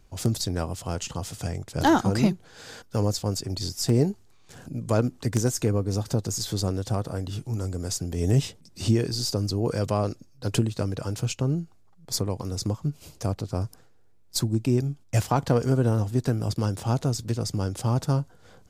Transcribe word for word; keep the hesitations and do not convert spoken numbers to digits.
auch fünfzehn Jahre Freiheitsstrafe verhängt werden ah, können. Okay. Damals waren es eben diese zehn, weil der Gesetzgeber gesagt hat, das ist für seine Tat eigentlich unangemessen wenig. Hier ist es dann so, er war natürlich damit einverstanden, was soll er auch anders machen, Tat hat er zugegeben. Er fragt aber immer wieder nach, wird denn aus meinem Vater, wird aus meinem Vater,